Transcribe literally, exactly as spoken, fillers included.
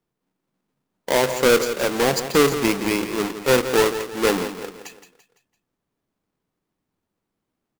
Offers a master's degree in airport management.